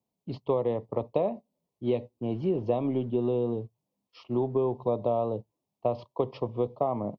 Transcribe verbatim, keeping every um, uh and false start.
Історія про те, як князі землю ділили, шлюби укладали та з кочовиками